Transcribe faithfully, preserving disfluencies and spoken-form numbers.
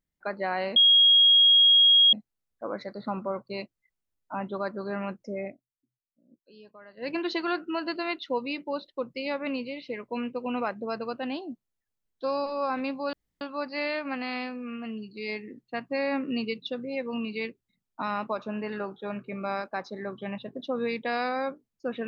থাকা যায়, সবার সাথে সম্পর্কে আহ, যোগাযোগের মধ্যে ইয়ে করা যায়, কিন্তু সেগুলোর মধ্যে তুমি ছবি পোস্ট করতেই হবে নিজের, সেরকম তো কোনো বাধ্যবাধকতা নেই। তো আমি বলবো যে মানে উম, নিজের সাথে নিজের ছবি এবং নিজের আহ পছন্দের লোকজন কিংবা কাছের লোকজনের সাথে ছবিটা সোশ্যাল